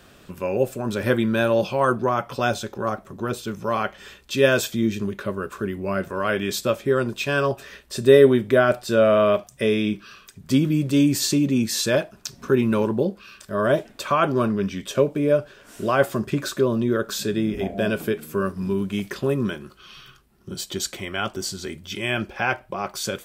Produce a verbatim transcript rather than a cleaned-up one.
of all forms of heavy metal, hard rock, classic rock, progressive rock, jazz fusion. We cover a pretty wide variety of stuff here on the channel. Today we've got uh, a D V D C D set, pretty notable. All right, Todd Rundgren's Utopia, live from Peekskill in New York City, a benefit for Moogie Klingman. This just came out. This is a jam-packed box set